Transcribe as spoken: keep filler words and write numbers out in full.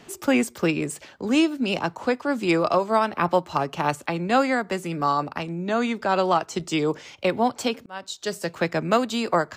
Please, please leave me a quick review over on Apple Podcasts. I know you're a busy mom. I know you've got a lot to do. It won't take much, just a quick emoji or a